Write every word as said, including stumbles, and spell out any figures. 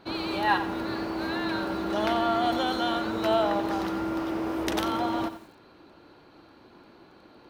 Yeah. La, la, la, la, la.